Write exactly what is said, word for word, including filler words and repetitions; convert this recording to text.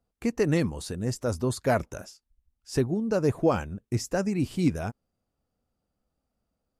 ¿Qué tenemos en estas dos cartas? Segunda de Juan está dirigida